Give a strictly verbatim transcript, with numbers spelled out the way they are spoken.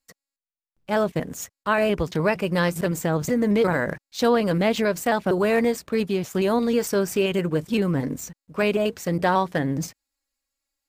Elephants are able to recognize themselves in the mirror, showing a measure of self-awareness previously only associated with humans, great apes and dolphins.